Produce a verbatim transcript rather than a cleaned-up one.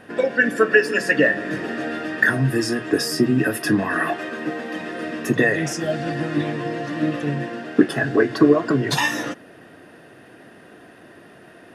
Open for business again. Come visit the city of tomorrow. Today. We can't wait to welcome you.